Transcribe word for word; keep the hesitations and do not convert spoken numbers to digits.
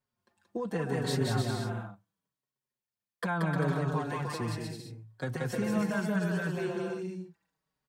ούτε δεξιά, κάνοντας λοιπόν εξής, κατευθύνοντας δηλαδή